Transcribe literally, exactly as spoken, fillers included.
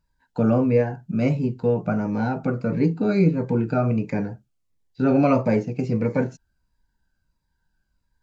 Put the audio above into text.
Colombia, México, Panamá, Puerto Rico y República Dominicana. Esos son como los países que siempre participan.